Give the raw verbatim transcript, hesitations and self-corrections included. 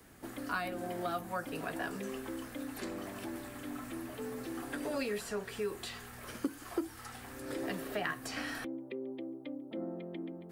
I love working with him. Oh, you're so cute and fat.